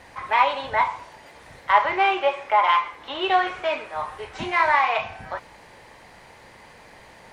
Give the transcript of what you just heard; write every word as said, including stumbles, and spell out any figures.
参ります。危ないですから黄色い線の内側へ。